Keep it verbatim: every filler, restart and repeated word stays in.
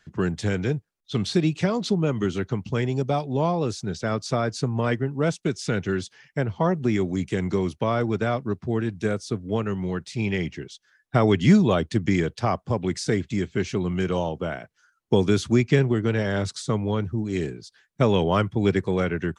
Superintendent, some city council members are complaining about lawlessness outside some migrant respite centers, and hardly a weekend goes by without reported deaths of one or more teenagers. How would you like to be a top public safety official amid all that? Well, this weekend, we're going to ask someone who is. Hello, I'm political editor